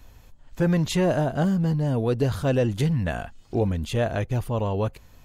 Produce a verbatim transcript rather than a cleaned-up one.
فمن شاء آمن ودخل الجنة، ومن شاء كفر وكفر.